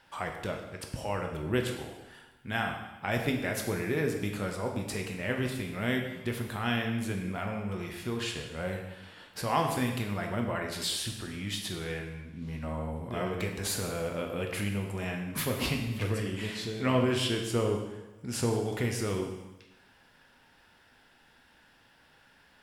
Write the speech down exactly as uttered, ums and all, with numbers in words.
hyped up. It's part of the ritual. Now, I think that's what it is because I'll be taking everything, right? Different kinds, and I don't really feel shit, right? So I'm thinking like my body's just super used to it, and you know, yeah. I would get this uh, adrenal gland fucking drain and all this shit. So, so okay, so